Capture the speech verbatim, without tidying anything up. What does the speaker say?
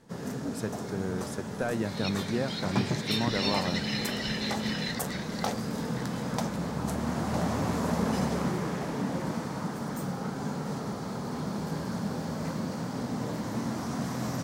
Cette, euh, cette taille intermédiaire permet justement d'avoir euh,